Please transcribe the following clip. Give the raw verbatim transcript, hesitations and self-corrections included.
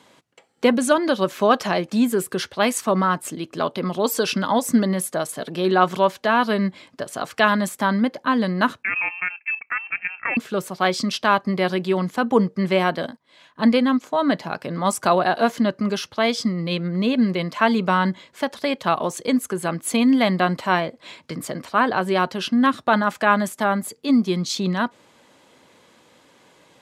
Der besondere Vorteil dieses Gesprächsformats liegt laut dem russischen Außenminister Sergei Lawrow darin, dass Afghanistan mit allen Nachbarn einflussreichen Staaten der Region verbunden werde. An den am Vormittag in Moskau eröffneten Gesprächen nehmen neben den Taliban Vertreter aus insgesamt zehn Ländern teil, den zentralasiatischen Nachbarn Afghanistans, Indien, China,